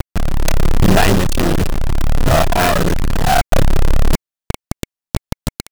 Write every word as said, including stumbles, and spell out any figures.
magnitude uh, are uh,